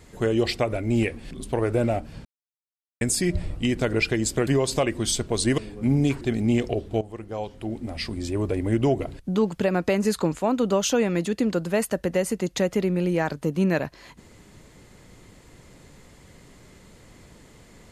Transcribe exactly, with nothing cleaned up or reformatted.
koja još tada nije sprovedena i ta greška je ispravljena. I ostali koji su se pozivali, nikde nije opovrgao tu našu izjavu da imaju duga. Dug prema penzijskom fondu došao je međutim do dvesta pedeset četiri milijarde dinara.